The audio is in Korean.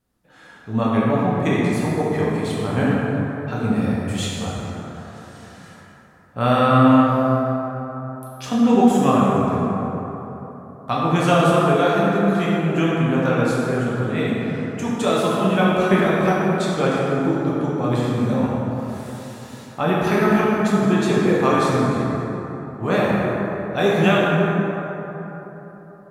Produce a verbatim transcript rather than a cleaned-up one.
음악 앨범 홈페이지 선곡표 게시판을 확인해 주시기 바랍니다. 아, 천도복숭아님인데요. 방금 회사에서 내가 핸드크림 좀 빌려달라 했을 때 하셨더니 쭉 짜서 손이랑 팔이랑 팔꿈치까지 뚝뚝뚝뚝 바르시는데요. 아니 팔이랑 팔꿈치 도대체 왜 바르시는지, 왜? 아니 그냥